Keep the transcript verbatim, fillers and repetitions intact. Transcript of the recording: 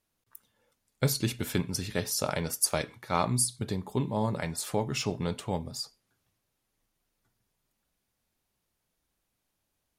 Östlich befinden sich Reste eines zweiten Grabens mit den Grundmauern eines vorgeschobenen Turmes.